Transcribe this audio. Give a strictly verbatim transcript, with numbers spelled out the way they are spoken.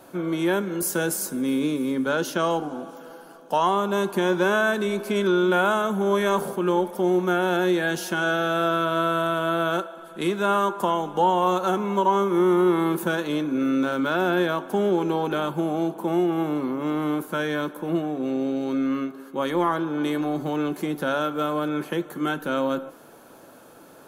يمسسني بشر قال كذلك الله يخلق ما يشاء إذا قضى أمرا فإنما يقول له كن فيكون ويعلمه الكتاب والحكمة والتقوى